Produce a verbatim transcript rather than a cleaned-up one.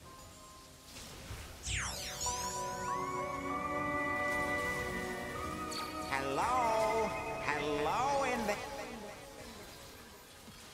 Hello? Hello in the...